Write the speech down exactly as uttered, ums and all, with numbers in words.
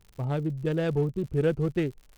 महाविद्यालयाभोवती फिरत होते